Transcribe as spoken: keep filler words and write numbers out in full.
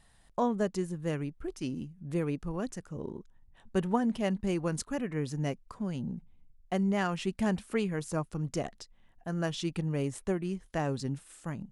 All that is very pretty, very poetical, but one can't pay one's creditors in that coin, and now she can't free herself from debt unless she can raise thirty thousand francs.